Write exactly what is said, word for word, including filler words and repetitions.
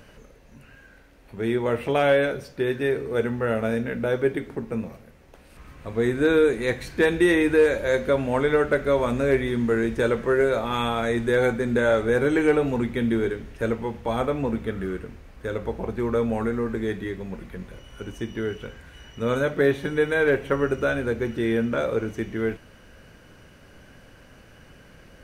അപ്പോൾ ഈ വഷളായ സ്റ്റേജ് വരുമ്പോഴാണ് അതിന് ഡയബറ്റിക് ഫുട്ട് എന്ന് പറയുന്നത്. അപ്പോൾ ഇത് എക്സ്റ്റെൻഡ് ചെയ്ത് ഒക്കെ മുകളിലോട്ടൊക്കെ വന്നു കഴിയുമ്പോൾ ചിലപ്പോൾ ഇദ്ദേഹത്തിൻ്റെ വിരലുകൾ മുറിക്കേണ്ടി വരും, ചിലപ്പോൾ പാദം മുറിക്കേണ്ടി വരും, ചിലപ്പോൾ കുറച്ചുകൂടെ മുകളിലോട്ട് കയറ്റിയൊക്കെ മുറിക്കേണ്ട ഒരു സിറ്റുവേഷൻ എന്ന് പറഞ്ഞാൽ പേഷ്യൻറ്റിനെ രക്ഷപ്പെടുത്താൻ ഇതൊക്കെ ചെയ്യേണ്ട ഒരു സിറ്റുവേഷൻ.